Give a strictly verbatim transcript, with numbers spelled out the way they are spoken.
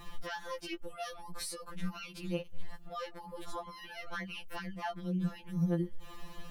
জাহাজী বুঢ়া মোক চকু ধুৱাই দিলে। মই বহুত সময়লৈ মানে কান্দা বন্ধই নহল।